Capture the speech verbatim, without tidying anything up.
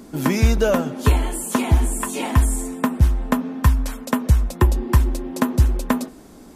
Vida. Yes, yes, yes.